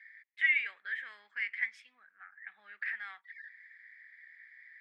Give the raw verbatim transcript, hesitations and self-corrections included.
至于有的时候会看新闻嘛，然后我又看到